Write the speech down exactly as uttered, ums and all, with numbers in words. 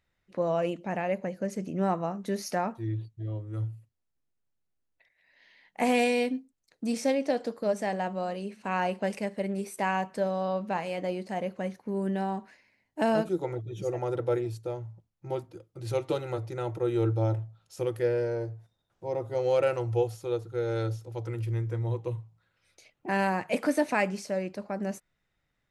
puoi imparare qualcosa di nuovo, giusto? Sì, sì, ovvio. E di solito tu cosa lavori? Fai qualche apprendistato? Vai ad aiutare qualcuno? Eh, Anche io come ti dicevo, la madre barista, molti- di solito ogni mattina apro io il bar, solo che ora che muore non posso, dato che ho fatto un incidente in moto. Ah, e cosa fai di solito quando